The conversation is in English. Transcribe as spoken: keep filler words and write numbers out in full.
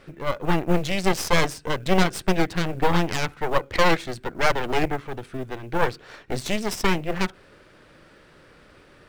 Uh, when, when Jesus says, uh, do not spend your time going after what perishes, but rather labor for the food that endures, is Jesus saying you have